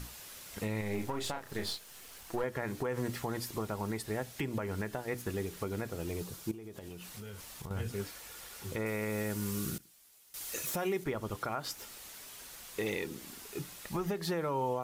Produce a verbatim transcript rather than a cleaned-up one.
Ε, η voice actress που, έκανε, που έδινε τη φωνή της στην πρωταγωνίστρια, την Μπαγιονέτα, έτσι δεν λέγεται, Μπαγιονέτα δεν λέγεται, ή λέγεται αλλιώς. Ναι, έτσι, έτσι. Ε, θα λείπει από το cast. Ε, δεν ξέρω